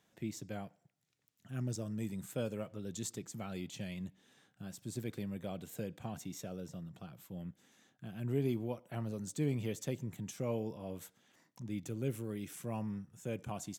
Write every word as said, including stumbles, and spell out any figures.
piece about Amazon moving further up the logistics value chain, uh, specifically in regard to third-party sellers on the platform. Uh, and really what Amazon's doing here is taking control of the delivery from third-party